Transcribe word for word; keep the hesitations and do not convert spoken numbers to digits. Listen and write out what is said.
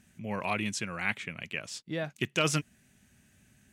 more audience interaction, I guess. Yeah. It doesn't